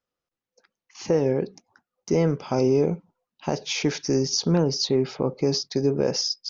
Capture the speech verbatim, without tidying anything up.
Third, the Empire had shifted its military focus to the west.